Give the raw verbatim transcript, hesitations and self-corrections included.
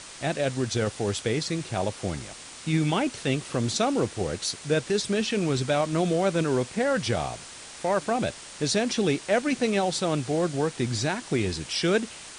at Edwards Air Force Base in California. You might think from some reports that this mission was about no more than a repair job. Far from it. Essentially, everything else on board worked exactly as it should,